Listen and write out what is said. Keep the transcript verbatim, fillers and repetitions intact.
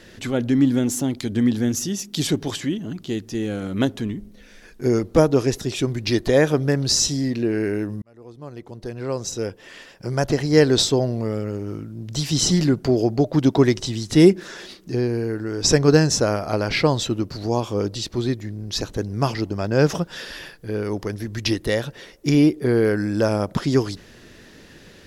Culturel deux mille vingt-cinq deux mille vingt-six qui se poursuit, hein, qui a été euh, maintenu. Euh, pas de restrictions budgétaires, même si le, malheureusement les contingences matérielles sont euh, difficiles pour beaucoup de collectivités. Euh, le Saint-Gaudens a, a la chance de pouvoir euh, disposer d'une certaine marge de manœuvre euh, au point de vue budgétaire et euh, la priorité.